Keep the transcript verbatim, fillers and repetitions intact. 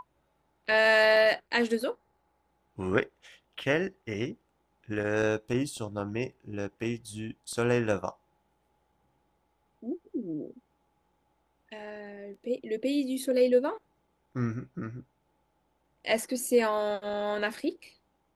Euh, H deux O? Oui. Quel est le pays surnommé le pays du soleil levant? Ouh. Euh, le pays, le pays du soleil levant? Mhm, mhm. Est-ce que c'est en, en Afrique?